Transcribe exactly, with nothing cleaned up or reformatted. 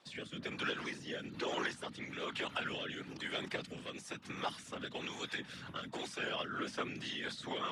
Sur ce thème de la Louisiane, dans les starting blocks, alors a lieu du vingt-quatre au vingt-sept mars avec en nouveauté un concert le samedi soir.